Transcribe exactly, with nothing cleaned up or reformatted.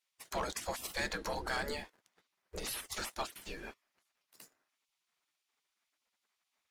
pour le trophée de Bourgogne des cyclosportives.